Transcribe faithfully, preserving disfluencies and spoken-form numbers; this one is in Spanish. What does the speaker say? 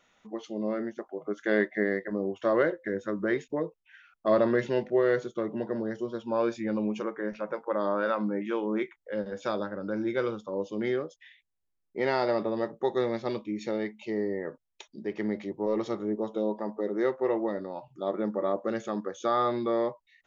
pues uno de mis deportes que, que, que me gusta ver, que es el béisbol. Ahora mismo pues estoy como que muy entusiasmado y siguiendo mucho lo que es la temporada de la Major League, eh, o sea, las grandes ligas de los Estados Unidos. Y nada, levantándome un poco de esa noticia de que, de que mi equipo de los Atléticos de Oakland perdió, pero bueno, la temporada apenas está empezando.